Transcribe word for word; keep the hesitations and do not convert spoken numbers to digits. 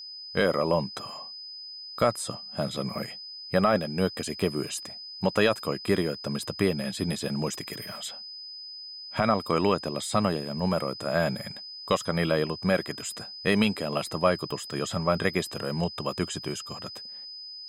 Eera Lontoo. Katso, hän sanoi, ja nainen nyökkäsi kevyesti, mutta jatkoi kirjoittamista pieneen siniseen muistikirjaansa. Hän alkoi luetella sanoja ja numeroita ääneen, koska niillä ei ollut merkitystä, ei minkäänlaista vaikutusta, jos hän vain rekisteröi muuttuvat yksityiskohdat,